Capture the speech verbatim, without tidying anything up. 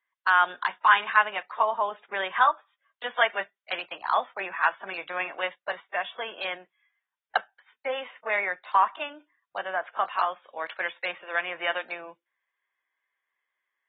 Um, I find having a co-host really helps, just like with anything else where you have someone you're doing it with, but especially in a space where you're talking, whether that's Clubhouse or Twitter Spaces or any of the other new